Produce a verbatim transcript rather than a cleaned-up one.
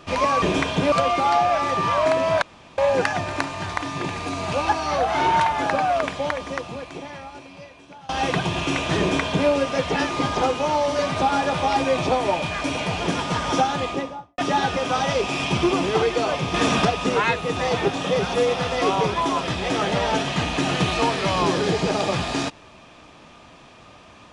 Attempting to roll inside a five-inch hole. Trying to pick up the jacket, buddy. Here we go. Let's see if we can make it. History in the making. Hang on, hang on. Here we go.